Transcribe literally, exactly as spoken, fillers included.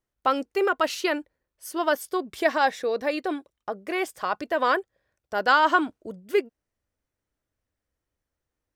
पङ्क्तिम् अपश्यन् स्ववस्तुभ्यः शोधयितुम् अग्रे स्थापितवान् तदाहम् उद्विग्नः अभवम्।